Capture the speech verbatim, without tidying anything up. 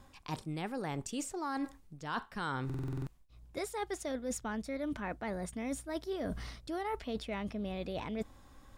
at neverland tea salon dot com. This episode was sponsored in part by listeners like you. Join our Patreon community and